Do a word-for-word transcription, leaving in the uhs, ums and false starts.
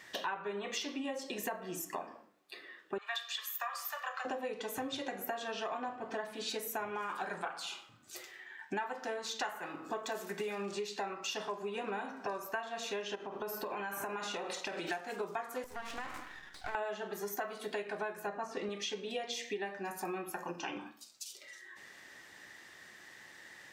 aby nie przybijać ich za blisko. Ponieważ przy wstążce brokatowej czasami się tak zdarza, że ona potrafi się sama rwać. Nawet z czasem, podczas gdy ją gdzieś tam przechowujemy, to zdarza się, że po prostu ona sama się odczepi. Dlatego bardzo jest ważne, żeby zostawić tutaj kawałek zapasu i nie przebijać szpilek na samym zakończeniu.